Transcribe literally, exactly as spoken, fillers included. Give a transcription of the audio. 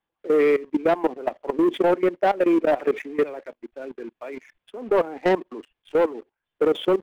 eh, digamos, de las provincias orientales e ir a residir a la capital del país. Son dos ejemplos solo, pero son